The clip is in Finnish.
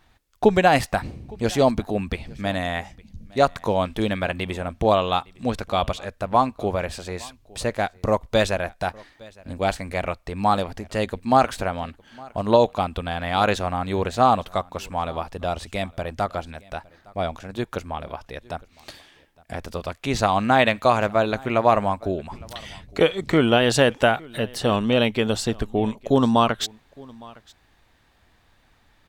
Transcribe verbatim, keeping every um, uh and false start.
Kumpi näistä, jos jompikumpi menee jatkoon Tyynemeren divisioonan puolella? Muistakaapas, että Vancouverissa siis sekä Brock Boeser että, niin kuin äsken kerrottiin, maalivahti Jacob Markström on, on loukkaantuneena ja Arizona on juuri saanut kakkosmaalivahti Darcy Kemperin takaisin, että, vai onko se nyt ykkösmaalivahti, että, että tota, kisa on näiden kahden välillä kyllä varmaan kuuma. Ky- kyllä, ja se, että, että se on mielenkiintoista sitten, kun, kun Markström